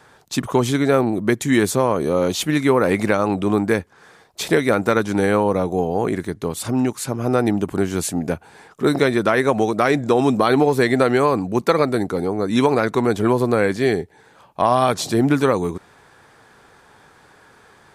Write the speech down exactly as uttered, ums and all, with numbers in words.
집 거실 그냥 매트 위에서 십일 개월 아기랑 노는데 체력이 안 따라주네요. 라고 이렇게 또 삼육삼 하나님도 보내주셨습니다. 그러니까 이제 나이가 먹, 나이 너무 많이 먹어서 아기 나면 못 따라간다니까요. 그러니까 이왕 날 거면 젊어서 나야지. 아, 진짜 힘들더라고요.